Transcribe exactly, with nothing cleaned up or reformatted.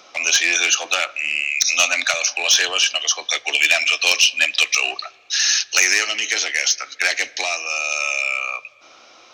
vam decidir dir, escolta, no anem cadascú a la seva, sinó que, escolta, coordinem-nos a tots, anem tots a una. La idea una mica és aquesta, crear aquest pla de